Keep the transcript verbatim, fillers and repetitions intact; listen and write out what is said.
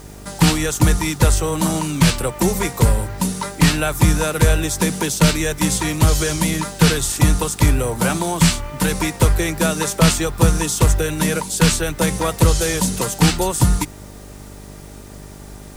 cuyas medidas son un metro cúbico. Y en la vida real este pesaría diecinueve mil trescientos kilogramos. Repito que en cada espacio puedes sostener sesenta y cuatro de estos cubos.